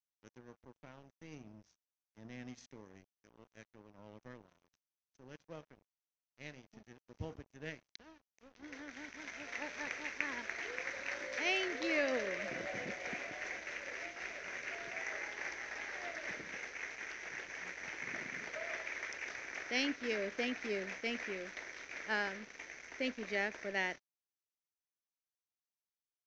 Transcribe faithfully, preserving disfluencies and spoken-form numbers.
but there are profound themes in Annie's story that will echo in all of our lives. So let's welcome Annie to the pulpit today. Thank you. Thank you, thank you, thank you. Um, thank you, Jeff, for that